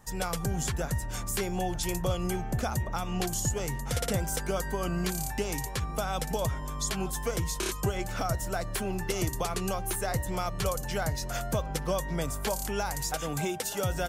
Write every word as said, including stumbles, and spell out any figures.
Now who's that? Same old gym but new cap, I move sway. Thanks God for a new day. Fine boy, smooth face, break hearts like Tunde. But I'm not sad, my blood dries. Fuck the government, fuck lies. I don't hate yours, I